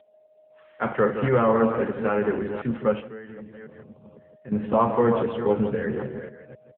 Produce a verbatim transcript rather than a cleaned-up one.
After a few hours, I decided it was too frustrating, and the software just wasn't there yet.